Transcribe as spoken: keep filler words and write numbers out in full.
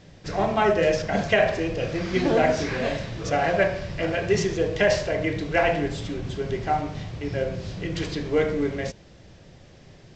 It's on my desk. I've kept it. I didn't give it back to them. So I have a, and this is a test I give to graduate students when they come, you know, interested in working with me.